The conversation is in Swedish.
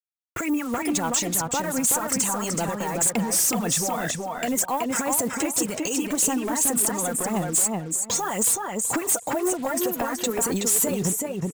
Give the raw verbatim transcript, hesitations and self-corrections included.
Premium luggage options, buttery soft Italian leather bags, and so much more. And it's all priced at fifty to eighty percent less than similar brands. Plus, Quince only works with factories that use safe